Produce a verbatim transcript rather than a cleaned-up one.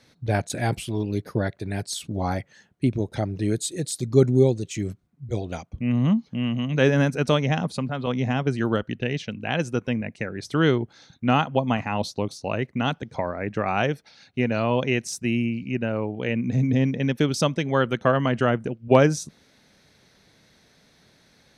That's absolutely correct, and that's why people come to you. It's it's the goodwill that you've built up. Mm-hmm, mm-hmm. And that's, that's all you have. Sometimes all you have is your reputation. That is the thing that carries through, not what my house looks like, not the car I drive. You know, it's the, you know, and and, and, and if it was something where the car I might drive that was